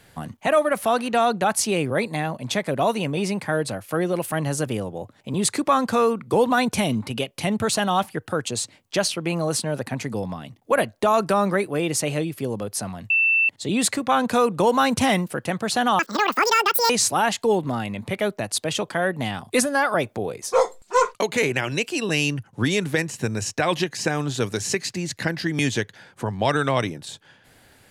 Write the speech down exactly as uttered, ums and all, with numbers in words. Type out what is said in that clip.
Head over to foggy dog dot c a right now and check out all the amazing cards our furry little friend has available. And use coupon code goldmine ten to get ten percent off your purchase just for being a listener of the Country Gold Mine. What a doggone great way to say how you feel about someone. So use coupon code goldmine ten for ten percent off. Head over to foggy dog dot c a slash goldmine and pick out that special card now. Isn't that right, boys? Okay, now Nikki Lane reinvents the nostalgic sounds of the sixties country music for a modern audience.